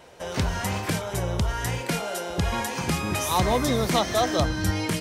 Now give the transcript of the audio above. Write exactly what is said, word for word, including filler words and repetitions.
啊，农民有啥啥子？